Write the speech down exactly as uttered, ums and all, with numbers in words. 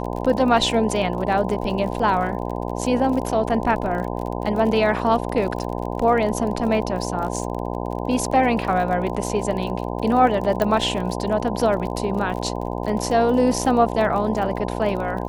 Put the mushrooms in without dipping in flour, season with salt and pepper, and when they are half cooked, pour in some tomato sauce. Be sparing, however, with the seasoning, in order that the mushrooms do not absorb it too much, and so lose some of their own delicate flavor.